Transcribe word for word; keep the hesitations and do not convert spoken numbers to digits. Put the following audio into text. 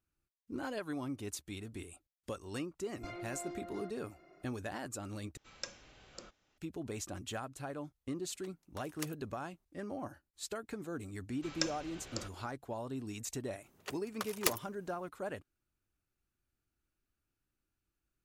Not everyone gets B two B, but LinkedIn has the people who do. And with ads on LinkedIn, people based on job title, industry, likelihood to buy, and more. Start converting your B two B audience into high-quality leads today. We'll even give you a one hundred dollars credit.